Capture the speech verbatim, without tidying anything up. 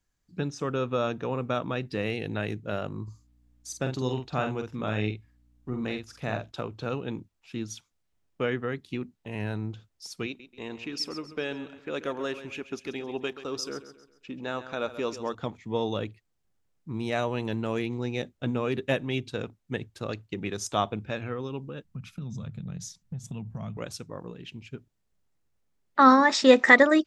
Been sort of uh, going about my day, and I um, spent a little time with my roommate's cat Toto, and she's very, very cute and sweet. And she's sort of been, I feel like our relationship is getting a little bit closer. She now kind of feels more comfortable, like meowing annoyingly at, annoyed at me to make to like get me to stop and pet her a little bit, which feels like a nice, nice little progress of our relationship. Aw, is she a cuddly